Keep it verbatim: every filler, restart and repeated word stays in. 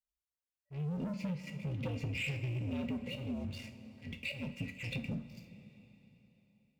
I will also several dozen heavy metal columns and pallets of particles.